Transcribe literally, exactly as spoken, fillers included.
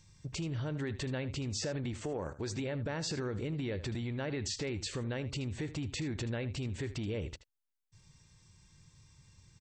nineteen hundred to nineteen seventy-four was the ambassador of India to the United States from nineteen fifty-two to nineteen fifty-eight.